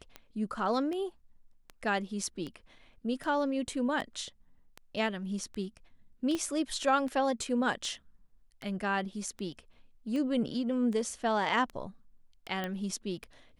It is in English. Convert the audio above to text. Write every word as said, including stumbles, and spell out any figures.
You call him me? God, he speak. Me call him you too much. Adam, he speak. Me sleep strong fella too much. And God, he speak. You been eat him this fella apple. Adam, he speak.